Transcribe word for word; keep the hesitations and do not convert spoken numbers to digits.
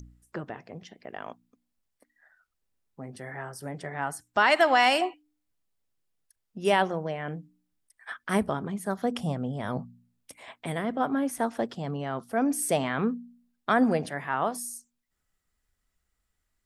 Go back and check it out. Winter House, Winter House. By the way, yeah, Luann, I bought myself a cameo. And I bought myself a cameo from Sam on Winter House.